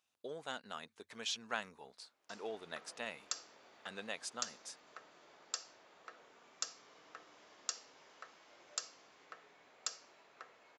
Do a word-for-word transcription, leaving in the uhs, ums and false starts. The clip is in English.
All that night the commission wrangled, and all the next day, and the next night.